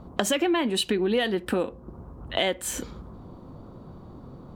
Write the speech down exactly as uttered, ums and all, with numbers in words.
Og så kan man jo spekulere lidt på, at